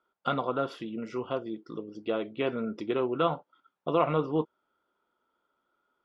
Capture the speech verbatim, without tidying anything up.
Aneɣlaf yemjuhad yeṭṭleb deg iɛeggalen n tegrawla ad ruḥen ad voten.